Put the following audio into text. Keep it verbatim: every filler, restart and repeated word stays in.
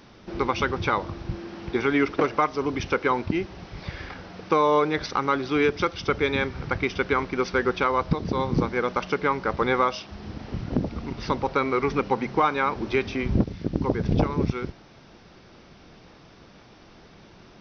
do waszego ciała. Jeżeli już ktoś bardzo lubi szczepionki, to niech zanalizuje przed wszczepieniem takiej szczepionki do swojego ciała to, co zawiera ta szczepionka, ponieważ są potem różne powikłania u dzieci, u kobiet w ciąży.